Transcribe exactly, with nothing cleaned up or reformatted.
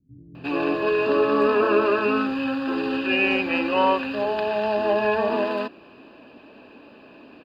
Singing a song.